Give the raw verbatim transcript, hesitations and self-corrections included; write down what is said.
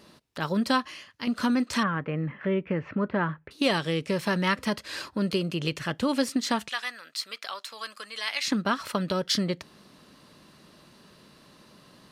Darunter ein Kommentar, den Rilkes Mutter Pia Rilke vermerkt hat und den die Literaturwissenschaftlerin und Mitautorin Gunilla Eschenbach vom Deutschen Literatur